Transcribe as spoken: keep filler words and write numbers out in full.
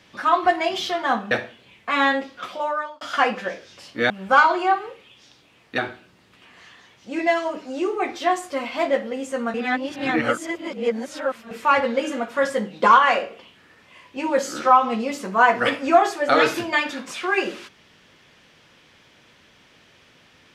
Combination of yeah. and chloral hydrate. Yeah. Valium. Yeah. You know, you were just ahead of Lisa McPherson. Five and Lisa McPherson died. You were strong and you survived. Right. Yours was, was nineteen ninety-three.